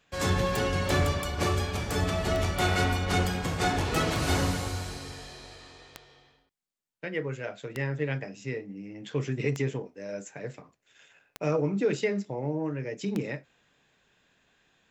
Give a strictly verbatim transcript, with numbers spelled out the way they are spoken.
张杰博士，首先非常感谢您抽时间接受我的采访。呃，我们就先从这个今年